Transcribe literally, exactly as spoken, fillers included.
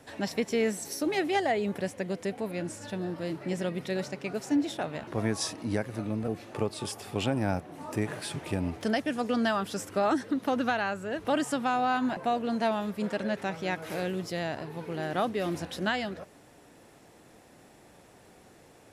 Na świecie jest w sumie wiele imprez tego typu, więc czemu by nie zrobić czegoś takiego w Sędziszowie? Powiedz, jak wyglądał proces tworzenia tych sukien? To najpierw oglądałam wszystko po dwa razy. Porysowałam, pooglądałam w internetach, jak ludzie w ogóle robią, zaczynają.